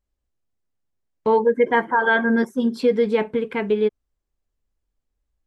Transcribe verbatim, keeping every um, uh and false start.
Ou você está falando no sentido de aplicabilidade?